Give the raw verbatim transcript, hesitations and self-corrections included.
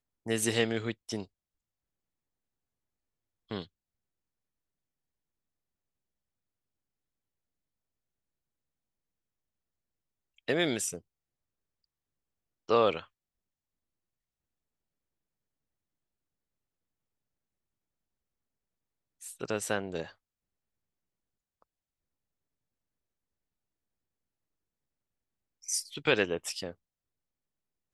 Nezihe Muhittin. Hı. Emin misin? Doğru. Sıra sende. Süper el etken.